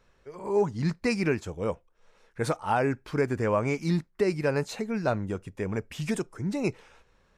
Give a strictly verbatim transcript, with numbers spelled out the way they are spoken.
쭉 일대기를 적어요. 그래서 알프레드 대왕이 일대기라는 책을 남겼기 때문에 비교적 굉장히